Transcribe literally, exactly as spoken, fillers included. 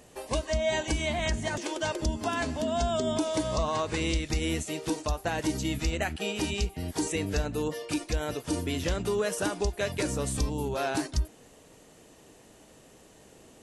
O D L S ajuda, por favor. Oh, bebê, sinto falta de te ver aqui, sentando, quicando, beijando essa boca que é só sua.